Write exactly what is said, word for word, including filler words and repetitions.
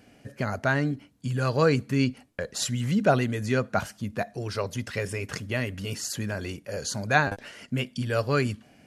Cette campagne, il aura été euh, suivi par les médias parce qu'il est aujourd'hui très intriguant et bien situé dans les euh, sondages, mais il aura été